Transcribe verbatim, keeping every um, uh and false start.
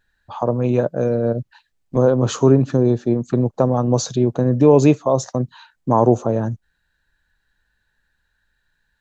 حرامية آه، مشهورين في في في المجتمع المصري، وكانت دي وظيفة أصلا معروفة يعني.